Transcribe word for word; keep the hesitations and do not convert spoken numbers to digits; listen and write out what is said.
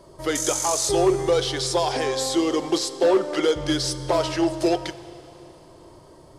فايدة حصول ماشي صاحي السور مسطول بلاندي ستاشر وفوق